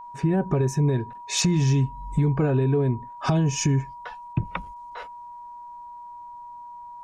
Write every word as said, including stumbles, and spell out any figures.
aparece en el Shiji y un paralelo en Hanshu.